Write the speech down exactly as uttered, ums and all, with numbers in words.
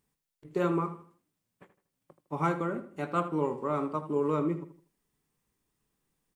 লিফ্টে আমাক সহায় কৰে এটা ফ্ল'ৰৰ পৰা আনটা ফ্ল'ৰলৈ আমি